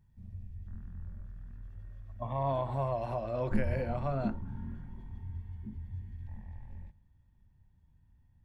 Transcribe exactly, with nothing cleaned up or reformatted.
哦，好好，OK，然后呢？